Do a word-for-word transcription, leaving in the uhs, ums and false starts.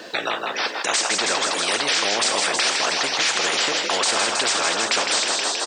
Das bietet auch ihr die Chance auf entspannte Gespräche außerhalb des reinen Jobs.